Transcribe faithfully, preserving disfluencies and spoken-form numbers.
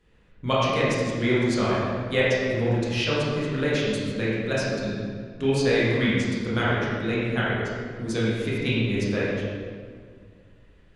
Much against his real desire, yet, in order to shelter his relations with Lady Blessington, D'Orsay agreed to the marriage with Lady Harriet, who was only fifteen years of age.